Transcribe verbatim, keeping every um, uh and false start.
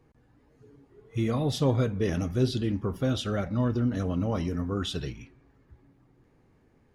He also had been a visiting professor at Northern Illinois University.